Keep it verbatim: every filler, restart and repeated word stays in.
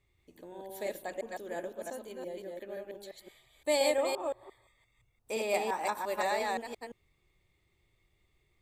y como oferta cultural o cosas, diría yo que no hay muchas. Pero eh, afuera hay una